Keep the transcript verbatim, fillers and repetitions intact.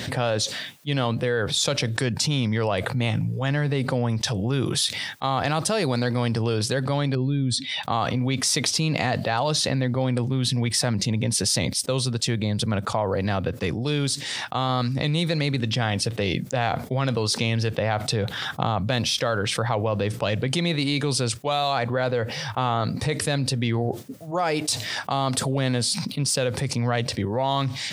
because, you know, they're such a good team. You're like, man, when are they going to lose? Uh, and I'll tell you when they're going to lose. They're going to lose uh, in week sixteen at Dallas, and they're going to lose in week seventeen against the Saints. Those are the two games I'm going to call right now that they lose. Um, and even maybe the Giants, if they that one of those games, if they have to uh, bench starters for how well they've played. But give me the Eagles as well. I'd rather um, pick them to be right um, to win as instead of picking right to be wrong.